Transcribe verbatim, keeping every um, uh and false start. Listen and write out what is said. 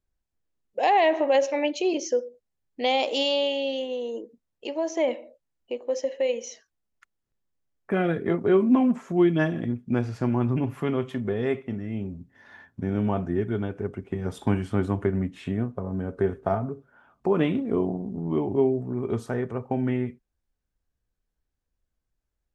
É, foi basicamente isso, né? E, e você? O que que você fez? Cara, eu, eu não fui, né? Nessa semana eu não fui no Outback, nem, nem no Madeira, né? Até porque as condições não permitiam, tava meio apertado. Porém, eu, eu, eu, eu saí para comer